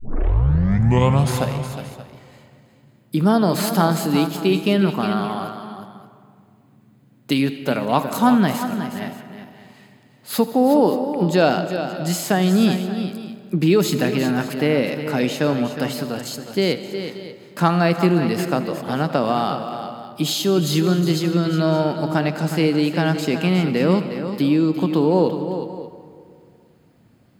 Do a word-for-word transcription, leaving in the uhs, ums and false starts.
ななさい。今のスタンスで生きていけんのかなって言ったら分かんないですからね。そこをじゃあ実際に美容師だけじゃなくて会社を持った人たちって考えてるんですかと。あなたは一生自分で自分のお金稼いでいかなくちゃいけないんだよっていうことを